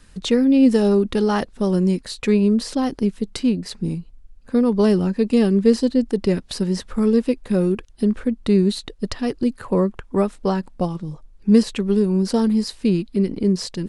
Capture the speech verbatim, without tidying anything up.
The journey, though delightful in the extreme, slightly fatigues me. Colonel Blaylock again visited the depths of his prolific coat and produced a tightly corked, rough black bottle. Mister Bloom was on his feet in an instant.